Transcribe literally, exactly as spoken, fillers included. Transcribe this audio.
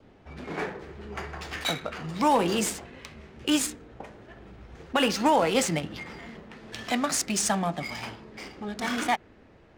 Oh, but Roy is... he's... well, he's Roy, isn't he? There must be some other way. Well, I don't know if that...